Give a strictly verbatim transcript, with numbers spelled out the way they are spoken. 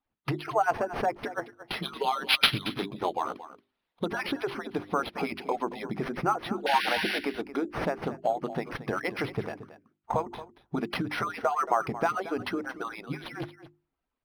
Digital asset sector, too large to ignore. Let's actually just read the first page overview because it's not too long and I think it gives a good sense of all the things that they're interested in. Quote, with a two trillion dollars market value and two hundred million users,